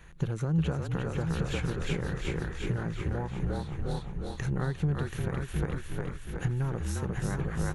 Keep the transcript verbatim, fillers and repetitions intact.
that has unjust or justice in our more is an argument of faith and not of sin.